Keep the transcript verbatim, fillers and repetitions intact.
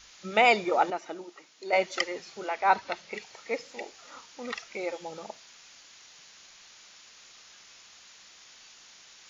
meglio alla salute leggere sulla carta scritto che su uno schermo, no?